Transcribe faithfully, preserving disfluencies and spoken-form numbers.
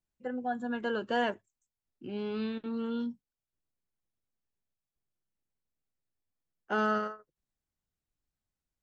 में कौन सा मेटल होता है? हम्म,